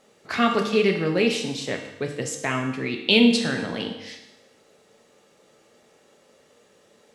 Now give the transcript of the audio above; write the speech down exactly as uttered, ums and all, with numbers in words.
complicated relationship with this boundary internally.